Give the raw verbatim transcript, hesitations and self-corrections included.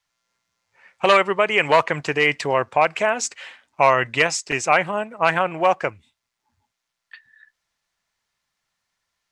Hello, everybody, and welcome today to our podcast. Our guest is Ayhan. Ayhan, welcome.